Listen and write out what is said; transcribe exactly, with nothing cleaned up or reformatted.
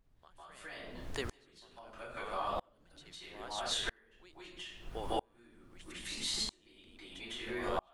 My friend, there is a mobile materialized spirit which, or who refuses to be dematerialized.